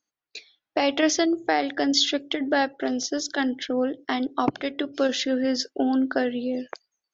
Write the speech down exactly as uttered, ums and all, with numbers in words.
Patterson felt constricted by Prince's control and opted to pursue his own career.